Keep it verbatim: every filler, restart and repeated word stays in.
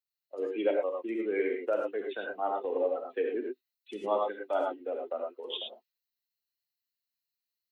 a decir a partir de tal fecha en marzo van a hacer, si no hacen tal y tal, tal cosa.